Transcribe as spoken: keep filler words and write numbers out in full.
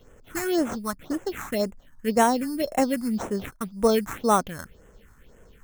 Here is what he has said regarding the evidences of bird slaughter.